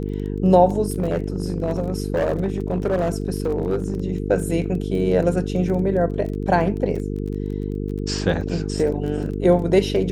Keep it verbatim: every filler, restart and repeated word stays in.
novos métodos e novas formas de controlar as pessoas e de fazer com que elas atinjam o melhor para a empresa. Certo. Então, eu deixei de